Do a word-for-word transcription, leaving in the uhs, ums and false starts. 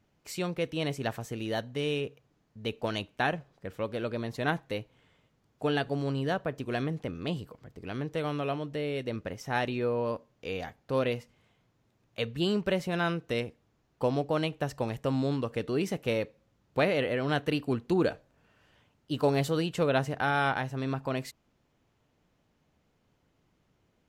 conexión que tienes y la facilidad de, de conectar, que fue lo que, lo que mencionaste, con la comunidad, particularmente en México. Particularmente cuando hablamos de, de empresarios, eh, actores. Es bien impresionante cómo conectas con estos mundos que tú dices que, pues, era una tricultura. Y con eso dicho, gracias a, a esas mismas conexiones,